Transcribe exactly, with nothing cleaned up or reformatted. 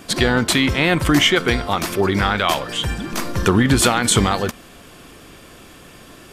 guarantee and free shipping on forty-nine dollars. The redesigned swim outlet